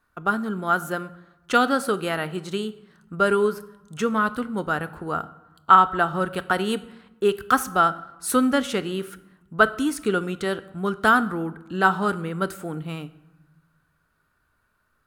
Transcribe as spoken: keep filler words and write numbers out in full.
شعبان المعظم چودہ سو گیارہ ہجری بروز جمعۃ المبارک ہوا۔ آپ لاہور کے قریب ایک قصبہ سندر شریف بتیس کلومیٹر ملتان روڈ لاہور میں مدفون ہیں۔